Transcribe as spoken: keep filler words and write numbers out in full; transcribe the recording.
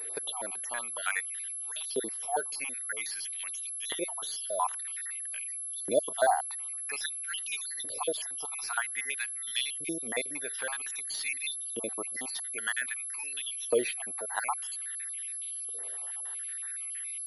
the time to ten by roughly fourteen basis points. The data was soft. You know that. Does it bring you any closer to this idea that maybe, maybe the Fed is succeeding in reducing demand and cooling inflation, and perhaps